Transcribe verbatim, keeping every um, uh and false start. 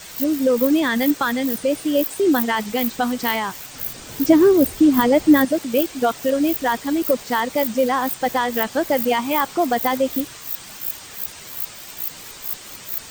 लोगों ने आनन फानन उसे सीएचसी महाराजगंज पहुंचाया, जहां उसकी हालत नाजुक देख डॉक्टरों ने प्राथमिक उपचार कर जिला अस्पताल रेफर कर दिया है। आपको बता दें कि